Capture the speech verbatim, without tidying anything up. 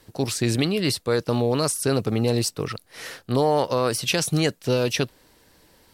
Курсы изменились, поэтому у нас цены поменялись тоже. Но сейчас нет четкого